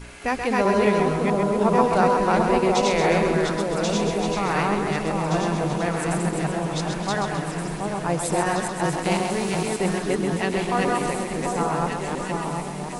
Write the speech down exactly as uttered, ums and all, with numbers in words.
Back in the living room, huddled up on a big chair, which was fine, and I sat as angry and sick and heartsick as I.